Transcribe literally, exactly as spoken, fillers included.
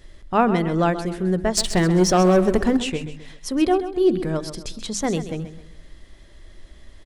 Our men are largely from the best families all over the country, so we don't need girls to teach us anything.